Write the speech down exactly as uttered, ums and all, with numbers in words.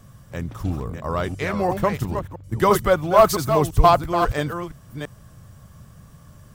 and cooler, all right, and more comfortable. The Ghost Bed Luxe is the most popular and